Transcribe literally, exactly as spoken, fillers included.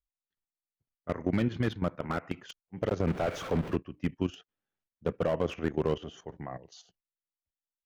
Arguments més matemàtics són presentats com prototipus de proves rigoroses formals.